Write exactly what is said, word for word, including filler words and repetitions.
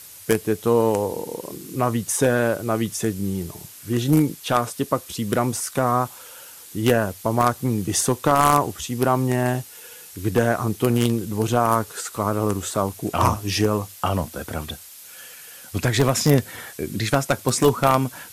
Opět je to na více, na více dní. No. V jižní části pak Příbramská je památník Vysoká u Příbramě, kde Antonín Dvořák skládal Rusálku a ano, žil. Ano, to je pravda. No takže vlastně, když vás tak poslouchám,